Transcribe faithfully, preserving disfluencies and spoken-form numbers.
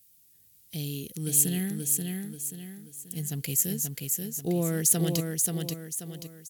a listener, a listener, listener, listener, in some cases, in some cases, or someone or to, someone or to, someone to.